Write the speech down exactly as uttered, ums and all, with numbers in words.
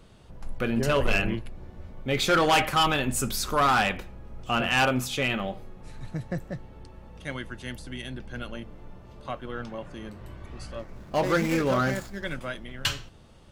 But until then, make sure to like, comment, and subscribe on Adam's channel. Can't wait for James to be independently popular and wealthy and cool stuff. I'll hey, bring you, Lauren. You're gonna invite me, right?